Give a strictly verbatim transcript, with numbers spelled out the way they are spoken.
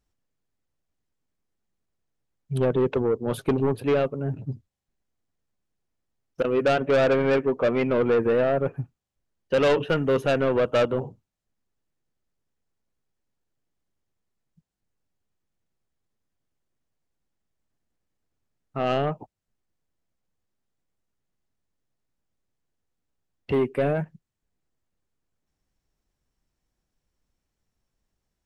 यार ये तो बहुत मुश्किल पूछ लिया आपने। संविधान के बारे में मेरे को कमी नॉलेज है यार। चलो ऑप्शन दो शायद मैं बता दूं। हाँ ठीक है।